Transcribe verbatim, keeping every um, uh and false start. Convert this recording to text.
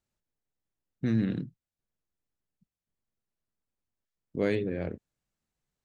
हम्म। वही है यार।